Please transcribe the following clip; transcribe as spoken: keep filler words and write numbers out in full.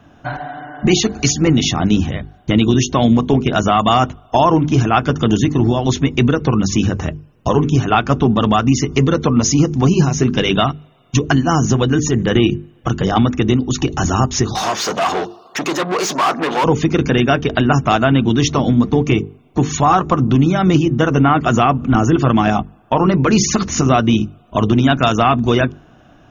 बेशक इसमें निशानी है, यानी गुज़िश्ता उम्मतों के अज़ाबात और उनकी हलाकत का जो जिक्र हुआ उसमें इबरत और नसीहत है, और उनकी हलाकत और बर्बादी से इबरत और नसीहत वही हासिल करेगा जो अल्लाह अज़्ज़ व जल से डरे और क़यामत के दिन उसके अजाब से खौफज़दा हो। क्योंकि जब वो इस बात में गौर व फिक्र करेगा कि अल्लाह ताला ने गुज़िश्ता उम्मतों के कुफ्फार पर दुनिया में ही दर्दनाक अजाब नाजिल फरमाया और उन्हें बड़ी सख्त सजा दी, और दुनिया का अजाब गोया